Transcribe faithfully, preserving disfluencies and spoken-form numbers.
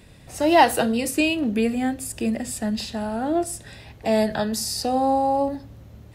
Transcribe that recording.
So yes, I'm using Brilliant Skin Essentials, and I'm so